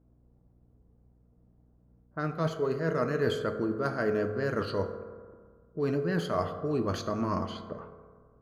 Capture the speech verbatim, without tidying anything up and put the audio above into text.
Hän kasvoi Herran edessä kuin vähäinen verso, kuin vesa kuivasta maasta.